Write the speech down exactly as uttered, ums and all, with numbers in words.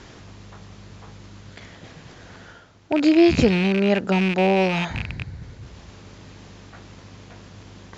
удивительный мир гамбола